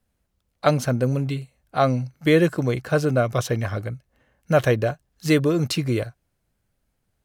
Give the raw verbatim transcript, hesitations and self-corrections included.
आं सानदोंमोन दि आं बे रोखोमै खाजोना बासायनो हागोन, नाथाय दा जेबो ओंथि गैया।